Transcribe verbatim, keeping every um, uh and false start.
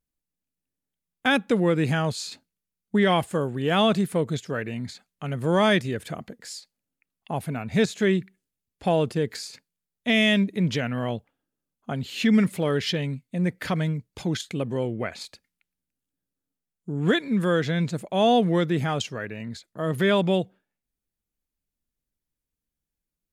At The Worthy House, we offer reality-focused writings on a variety of topics, often on history, politics, and, in general, on human flourishing in the coming post-liberal West. Written versions of all Worthy House writings are available